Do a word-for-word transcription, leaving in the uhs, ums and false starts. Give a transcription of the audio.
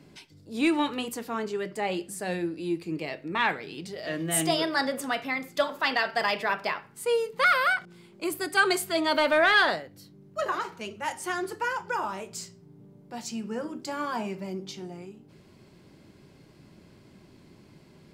You want me to find you a date so you can get married and then... Stay in London so my parents don't find out that I dropped out. See, that is the dumbest thing I've ever heard. Well, I think that sounds about right. But he will die eventually.